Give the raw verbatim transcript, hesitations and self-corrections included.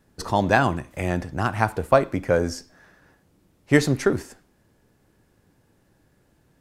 calm down and not have to fight, because here's some truth.